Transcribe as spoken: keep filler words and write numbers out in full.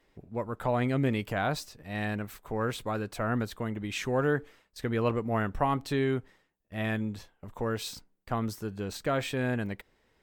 what we're calling a mini cast. And of course, by the term, it's going to be shorter. It's going to be a little bit more impromptu. And of course, comes the discussion and the